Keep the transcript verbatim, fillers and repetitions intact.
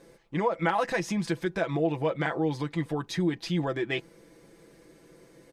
You know what? Malachi seems to fit that mold of what Matt Rhule's looking for to a T, where they, they